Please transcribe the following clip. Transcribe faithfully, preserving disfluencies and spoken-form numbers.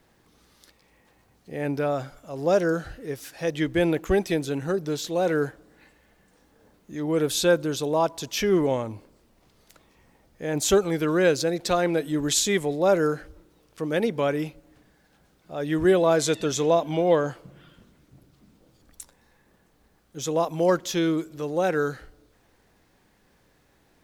And uh, a letter, if had you been to Corinthians and heard this letter, you would have said there's a lot to chew on. And certainly there is. Anytime that you receive a letter from anybody, uh, you realize that there's a lot more. There's a lot more to the letter